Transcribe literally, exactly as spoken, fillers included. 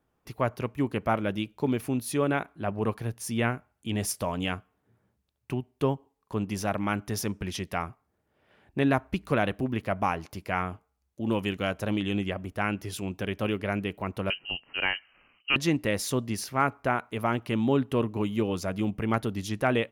T quattro più che parla di come funziona la burocrazia in Estonia. Tutto con disarmante semplicità. Nella piccola Repubblica Baltica, uno virgola tre milioni di abitanti su un territorio grande quanto la la gente è soddisfatta e va anche molto orgogliosa di un primato digitale